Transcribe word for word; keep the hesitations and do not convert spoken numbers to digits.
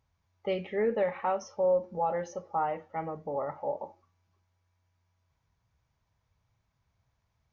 They drew their household water supply from a bore hole.